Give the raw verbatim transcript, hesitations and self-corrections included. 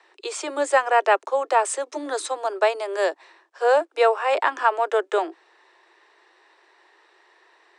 एसे मोजां रादाबखौ दासो बुंनो सम मोनबाय नोङो। हो, बेवहाय आंहा मदद दं।